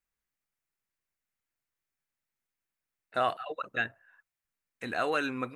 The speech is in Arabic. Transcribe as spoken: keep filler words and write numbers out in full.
اه، اول يعني الاول المجموع